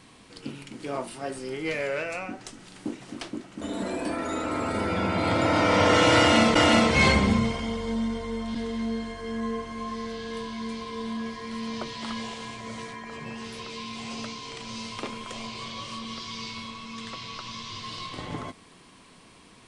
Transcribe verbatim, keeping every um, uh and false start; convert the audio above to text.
要fazer...